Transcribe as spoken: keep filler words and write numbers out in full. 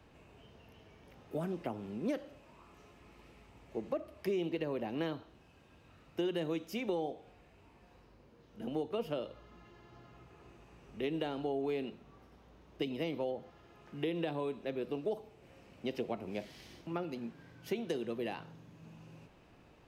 quan trọng nhất của bất kỳ một cái đại hội đảng nào, từ đại hội chi bộ, đảng bộ cơ sở đến đảng bộ huyện, tỉnh, thành phố, đến đại hội đại biểu toàn quốc, nhất sự quan trọng nhất, mang tính sinh tử đối với đảng.